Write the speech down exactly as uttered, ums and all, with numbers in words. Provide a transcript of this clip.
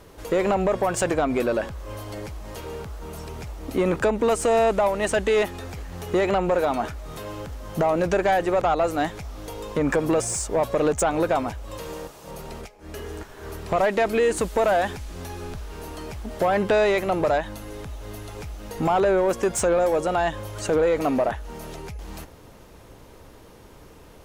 एक नंबर पॉईंटसाठी काम केलेलं आहे. इन्कम प्लस धावण्यासाठी एक नंबर काम आहे. धावणे तर काय अजिबात आलाच नाही. इन्कम प्लस वापरलं चांगलं काम आहे. व्हरायटी आपली सुपर आहे. पॉईंट एक नंबर आहे. माल व्यवस्थित सगळं वजन आहे. सगळं एक नंबर आहे.